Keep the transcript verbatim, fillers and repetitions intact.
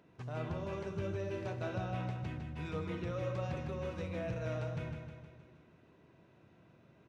A bordo del català, lo millor barco de guerra.